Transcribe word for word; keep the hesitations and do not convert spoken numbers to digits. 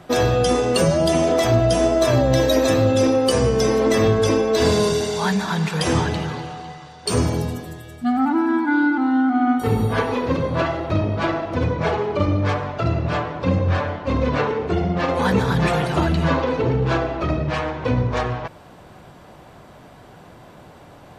one hundred Audio. one hundred Audio.